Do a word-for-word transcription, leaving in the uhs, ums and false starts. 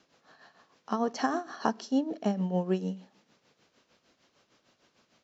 Altha Hakeem and Murry